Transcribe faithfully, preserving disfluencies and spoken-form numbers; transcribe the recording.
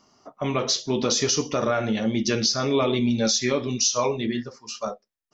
Amb l'explotació subterrània, mitjançant l'eliminació d'un sol nivell de fosfat.